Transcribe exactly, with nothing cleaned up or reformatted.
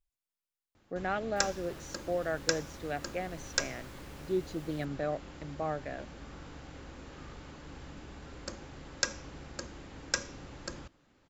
We're not allowed to export our goods to Afghanistan due to the embargo.